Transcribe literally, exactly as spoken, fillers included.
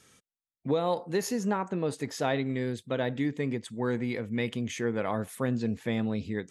Well, this is not the most exciting news, but I do think it's worthy of making sure that our friends and family here